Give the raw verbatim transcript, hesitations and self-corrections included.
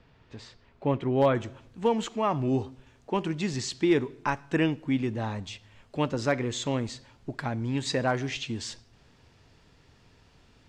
Contra o ódio, vamos com amor. Contra o desespero, a tranquilidade. Contra as agressões, o caminho será a justiça.